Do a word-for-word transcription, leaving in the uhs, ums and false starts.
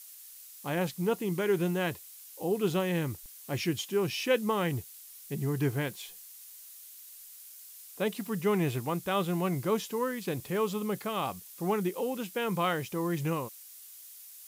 I ask nothing better than that, old as I am, I should still shed mine in your defense. Thank you for joining us at one thousand one Ghost Stories and Tales of the Macabre for one of the oldest vampire stories known.